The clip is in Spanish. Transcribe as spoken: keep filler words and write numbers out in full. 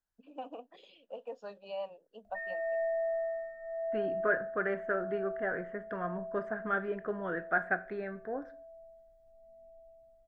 Es que soy bien impaciente. Sí, por, por eso digo que a veces tomamos cosas más bien como de pasatiempos